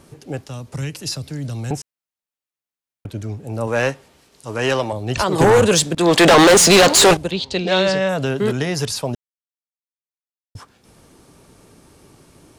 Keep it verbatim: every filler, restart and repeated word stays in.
Met dat project is natuurlijk dat mensen moeten doen en dat wij, dat wij helemaal niks aan hoorders bedoelt u dan? Mensen die dat soort berichten lezen? Ja, ja, ja de, de lezers van die